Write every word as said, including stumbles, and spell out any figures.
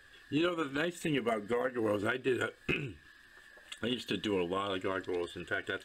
You know, the nice thing about gargoyles, I did a, I used to do a lot of gargoyles. In fact, that's